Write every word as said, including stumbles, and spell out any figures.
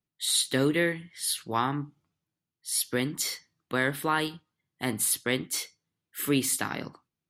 Stoater, Swamp Sprint, Butterfly, and Sprint Freestyle.